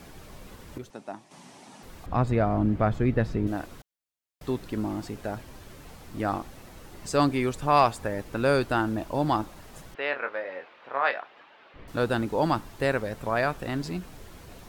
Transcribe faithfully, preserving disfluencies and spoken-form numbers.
just tätä asiaa on päässyt itse siinä tutkimaan sitä. Ja se onkin just haaste, että löytää ne omat terveet rajat. Löytää niinku omat terveet rajat ensin.